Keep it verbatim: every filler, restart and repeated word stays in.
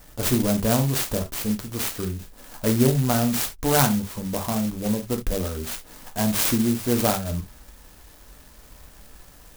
As he went down the steps into the street, a young man sprang from behind one of the pillars and seized his arm.